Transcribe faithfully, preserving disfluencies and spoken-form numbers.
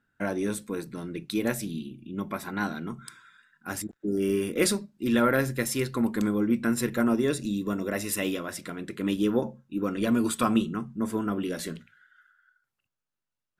a Dios pues donde quieras y, y no pasa nada, ¿no? Así que eso, y la verdad es que así es como que me volví tan cercano a Dios y bueno, gracias a ella básicamente que me llevó y bueno, ya me gustó a mí, ¿no? No fue una obligación.